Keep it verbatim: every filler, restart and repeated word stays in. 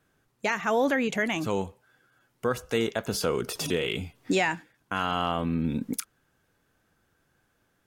Yeah. How old are you turning? So birthday episode today. Yeah. Um,